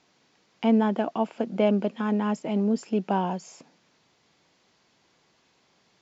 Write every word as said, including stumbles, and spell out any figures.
Another offered them bananas and muesli bars.